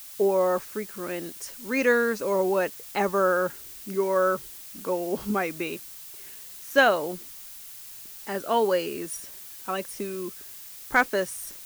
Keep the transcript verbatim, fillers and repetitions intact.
or frequent readers or whatever your goal might be. So, as always, I like to preface